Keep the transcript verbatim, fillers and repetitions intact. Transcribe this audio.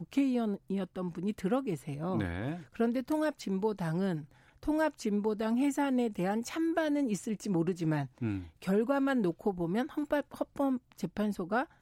국회의원이었던 분이 들어 계세요. 네. 그런데 통합진보당은 통합진보당 해산에 대한 찬반은 있을지 모르지만 음. 결과만 놓고 보면 헌법, 헌법재판소가